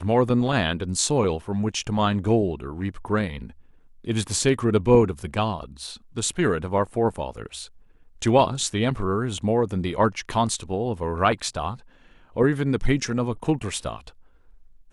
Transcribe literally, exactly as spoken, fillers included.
more than land and soil from which to mine gold or reap grain. It is the sacred abode of the gods, the spirit of our forefathers. To us, the emperor is more than the arch-constable of a Reichsstadt, or even the patron of a Kulturstadt.